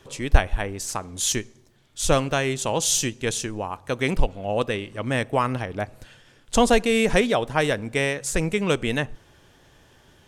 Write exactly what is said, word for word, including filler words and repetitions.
主題係神說，上帝所說嘅說話究竟同我哋有咩關係呢？創世記喺猶太人嘅聖經裏邊呢，